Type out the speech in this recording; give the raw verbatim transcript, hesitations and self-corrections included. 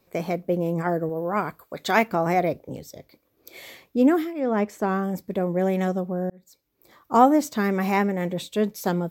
the head banging heart will rock, which I call headache music. You know how you like songs but don't really know the words? All this time I haven't understood some of